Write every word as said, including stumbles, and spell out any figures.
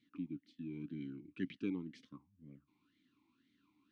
J'ai pris des petits, euh, des euh, capitaines en extra. Voilà.